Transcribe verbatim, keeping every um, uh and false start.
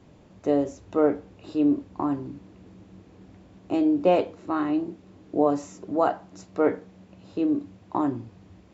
the spurred him on and that find was what spurred him on